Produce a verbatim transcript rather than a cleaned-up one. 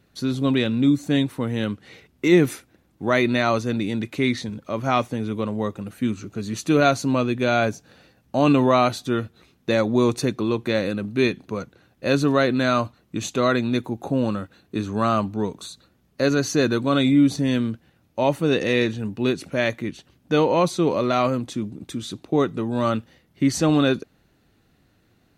So this is going to be a new thing for him if right now is any indication of how things are going to work in the future, because you still have some other guys on the roster that we'll take a look at in a bit. But as of right now, your starting nickel corner is Ron Brooks. As I said, they're going to use him off of the edge and blitz package. They'll also allow him to, to support the run. He's someone that